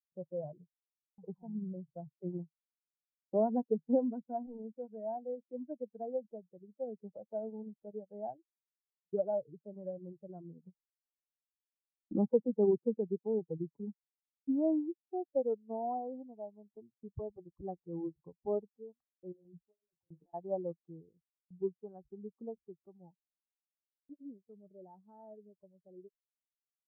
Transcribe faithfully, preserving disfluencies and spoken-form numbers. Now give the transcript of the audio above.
hechos reales. Esa me fascina. Todas las que sean basadas en hechos reales, siempre que traiga el cartelito de que es basado en una historia real, yo la, generalmente la miro. No sé si te gusta ese tipo de películas. Sí he visto, pero no es generalmente el tipo de película que busco, porque es contrario a lo que busco en las películas, que es como, como relajarme, como salir